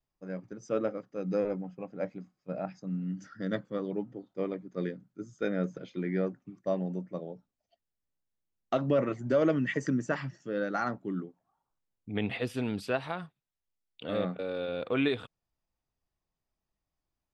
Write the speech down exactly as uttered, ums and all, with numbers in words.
ايطاليا كنت لسه اقول لك اكتر دوله مشهوره في الاكل في احسن هناك في اوروبا، كنت اقول لك ايطاليا لسه ثانيه بس عشان الاجابه بتاع الموضوع اتلخبط. اكبر دوله من حيث المساحه في العالم كله. من حيث المساحة. آه، اه. آه، قول لي.